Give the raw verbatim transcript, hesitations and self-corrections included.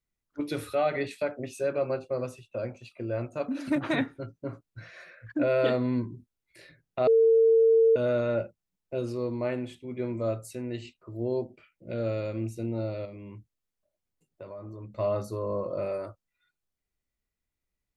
Gute Frage. Ich frage mich selber manchmal, was ich da eigentlich gelernt habe. ähm, äh, also mein Studium war ziemlich grob äh, im Sinne, ähm, da waren so ein paar so äh,